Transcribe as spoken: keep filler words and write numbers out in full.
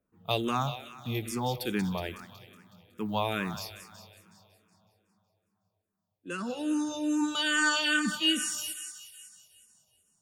Allah, the Exalted in Might, the Wise.